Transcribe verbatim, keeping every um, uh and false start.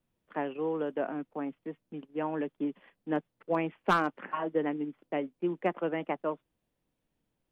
à jour là, de un virgule six million, là, qui est notre point central de la municipalité, où quatre-vingt-quatorze